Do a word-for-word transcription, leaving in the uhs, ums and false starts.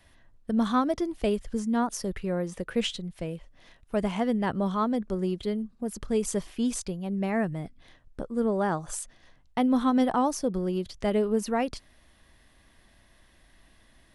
The Mohammedan faith was not so pure as the Christian faith, for the heaven that Muhammad believed in was a place of feasting and merriment, but little else, and Muhammad also believed that it was right